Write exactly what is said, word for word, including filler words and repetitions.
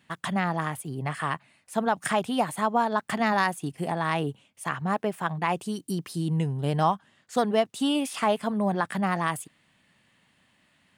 ลัคนาราศีนะคะสำหรับใครที่อยากทราบว่าลัคนาราศีคืออะไรสามารถไปฟังได้ที่ อี พี หนึ่งเลยเนาะส่วนเว็บที่ใช้คำนวณลัคนาราศี